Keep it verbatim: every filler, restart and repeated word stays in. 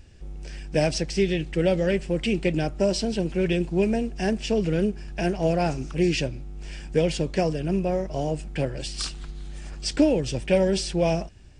They have succeeded to liberate fourteen kidnapped persons, including women and children, in Oran region. They also killed a number of terrorists. Scores of terrorists were